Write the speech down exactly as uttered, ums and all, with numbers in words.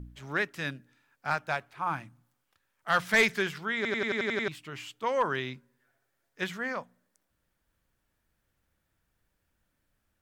written at that time. Our faith is real. The Easter story is real.